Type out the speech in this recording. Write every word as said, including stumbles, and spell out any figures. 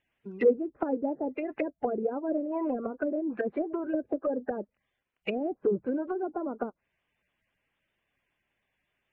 वेगीत फायद्या खातीर त्या पर्यावरणीय नेमा कडेन जशें दुर्लक्ष करतात तें सोंसूं नजो जाता म्हाका.